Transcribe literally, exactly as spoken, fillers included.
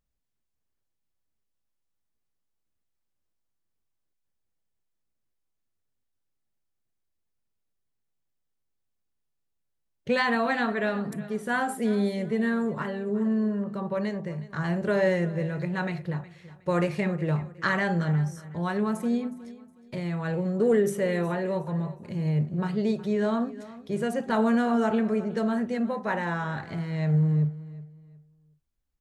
Claro, bueno, pero quizás si tiene algún componente adentro de, de lo que es la mezcla, por ejemplo, arándanos o algo así, eh, o algún dulce o algo como eh, más líquido, quizás está bueno darle un poquitito más de tiempo para em,